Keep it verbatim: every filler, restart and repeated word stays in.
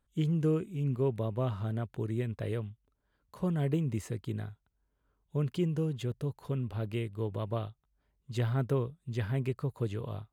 ᱤᱧ ᱫᱚ ᱤᱧ ᱜᱚᱼᱵᱟᱵᱟ ᱦᱟᱱᱟᱯᱩᱨᱤᱭᱮᱱ ᱛᱟᱭᱚᱢ ᱠᱷᱚᱱ ᱟᱹᱰᱤᱧ ᱫᱤᱥᱟᱹᱠᱤᱱᱟ ᱾ ᱩᱝᱠᱤᱱ ᱫᱚ ᱡᱚᱛᱚ ᱠᱷᱚᱱ ᱵᱷᱟᱜᱮ ᱜᱚᱼᱵᱟᱵᱟ ᱡᱟᱦᱟᱸ ᱫᱚ ᱡᱟᱦᱟᱭ ᱜᱮᱠᱚ ᱠᱷᱚᱡᱚᱜᱼᱟ ᱾